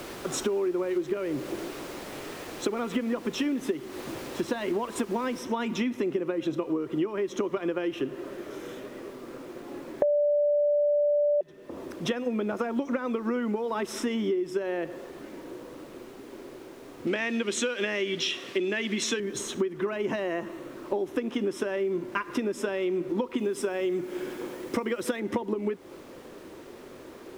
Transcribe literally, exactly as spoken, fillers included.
story the way it was going. So when I was given the opportunity to say, what's it, why, why do you think innovation's not working? You're here to talk about innovation. Gentlemen, as I look around the room, all I see is uh, men of a certain age in navy suits with grey hair, all thinking the same, acting the same, looking the same, probably got the same problem with